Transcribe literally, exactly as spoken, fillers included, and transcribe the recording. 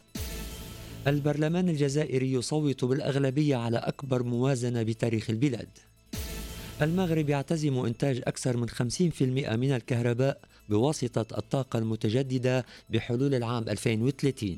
البرلمان الجزائري يصوت بالأغلبية على أكبر موازنة بتاريخ البلاد. المغرب يعتزم إنتاج أكثر من خمسين بالمئة من الكهرباء بواسطة الطاقة المتجددة بحلول العام ألفين وثلاثين.